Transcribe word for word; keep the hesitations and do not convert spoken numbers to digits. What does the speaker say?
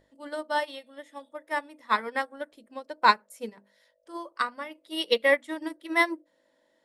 গুলো বা ইয়েগুলো সম্পর্কে আমি ধারণাগুলো ঠিকমতো পাচ্ছি না। তো আমার কি এটার জন্য কি ম্যাম